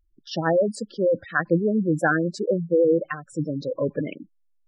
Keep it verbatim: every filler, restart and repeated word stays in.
Child secure packaging designed to avoid accidental opening.